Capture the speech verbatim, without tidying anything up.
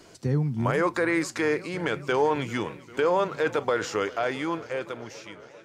Мое корейское имя Теон Юн. Теон — это большой, а Юн — это мужчина.